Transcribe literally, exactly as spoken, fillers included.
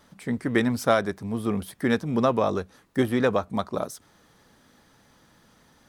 Çünkü benim saadetim, huzurum, sükunetim buna bağlı gözüyle bakmak lazım.